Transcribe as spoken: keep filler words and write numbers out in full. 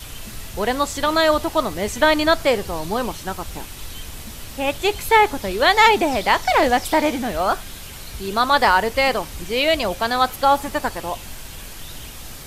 俺の知らない男の飯代になっているとは思いもしなかったよ。ケチくさいこと言わないで。だから浮気されるのよ。今まである程度自由にお金は使わせてたけど、